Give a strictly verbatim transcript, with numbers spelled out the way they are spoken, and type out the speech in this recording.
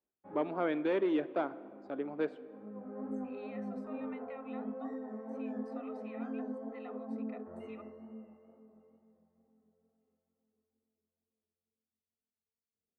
vamos a vender y ya está, salimos de eso. Sí, eso solamente hablando, sí, solo si hablas de la música. Sí.